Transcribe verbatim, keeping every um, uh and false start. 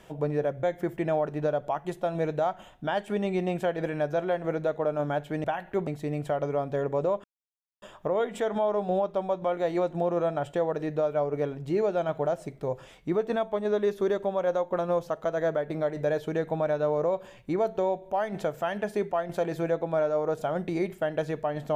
ಬಂದಿದ್ದಾರೆ. ಬ್ಯಾಕ್ ಫಿಫ್ಟಿನೇ ಹೊಡೆದಿದ್ದಾರೆ ಪಾಕಿಸ್ತಾನ ವಿರುದ್ಧ. ಮ್ಯಾಚ್ ವಿನ್ನಿಂಗ್ ಇನ್ನಿಂಗ್ಸ್ ಆಡಿದ್ರೆ ನೆದರ್ಲ್ಯಾಂಡ್ ವಿರುದ್ಧ ಕೂಡ match winning back to back innings ಆಡಿದ್ರು ಅಂತ ಹೇಳ್ಬೋದು. ರೋಹಿತ್ ಶರ್ಮಾ ಅವರು ಮೂವತ್ತೊಂಬತ್ತು ಬಾಲ್ಗೆ ಐವತ್ಮೂರು ರನ್ ಅಷ್ಟೇ ಹೊಡೆದಿದ್ದು, ಆದರೆ ಅವರಿಗೆ ಜೀವದಾನ ಕೂಡ ಸಿಕ್ತು. ಇವತ್ತಿನ ಪಂದ್ಯದಲ್ಲಿ ಸೂರ್ಯಕುಮಾರ್ ಯಾದವ್ ಕೂಡ ಸಕ್ಕತ್ತಾಗಿ ಬ್ಯಾಟಿಂಗ್ ಆಡಿದ್ದಾರೆ. ಸೂರ್ಯಕುಮಾರ್ ಯಾದವ್ ಅವರು ಇವತ್ತು ಪಾಯಿಂಟ್ಸ್ ಫ್ಯಾಂಟಸಿ ಪಾಯಿಂಟ್ಸಲ್ಲಿ ಸೂರ್ಯಕುಮಾರ್ ಯಾದವ್ ಅವರು ಸೆವೆಂಟಿ ಏಯ್ಟ್ ಫ್ಯಾಂಟಸಿ ಪಾಯಿಂಟ್ಸ್